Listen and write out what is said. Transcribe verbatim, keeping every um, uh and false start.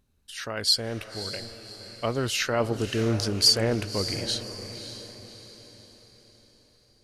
Try sandboarding. Others travel the dunes in sand buggies.